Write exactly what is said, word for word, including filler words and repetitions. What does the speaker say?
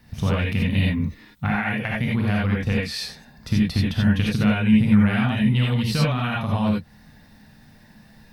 athletic, and, and I, I think we have what it takes to, to turn just about anything around. And, you know, when you sell non-alcoholic